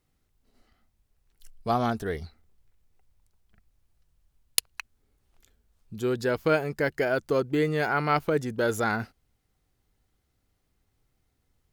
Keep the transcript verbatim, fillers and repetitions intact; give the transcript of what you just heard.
one one three. Dzodzeƒe ŋkeke etɔ̃ gbee nye ama ƒe dzigbezã.